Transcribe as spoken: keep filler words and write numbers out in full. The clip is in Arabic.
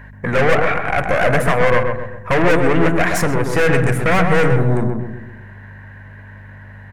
اللي هو ادافع ورا. هو بيقول لك احسن وسيله للدفاع هي الهجوم.